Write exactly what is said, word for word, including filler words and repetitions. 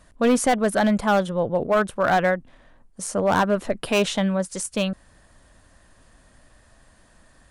What he said was unintelligible, but words were uttered. The syllabification was distinct.